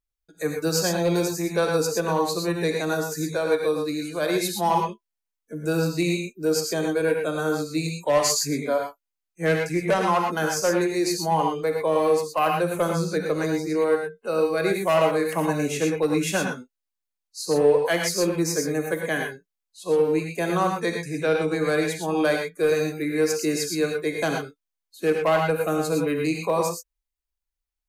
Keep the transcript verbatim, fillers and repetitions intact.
If this angle is theta, this can also be taken as theta because d is very small. If this is d, this can be written as d cos theta. Here theta not necessarily be small because part difference is becoming zero at uh, very far away from initial position. So x will be significant. So we cannot take theta to be very small like uh, in previous case we have taken. So your part difference will be d cos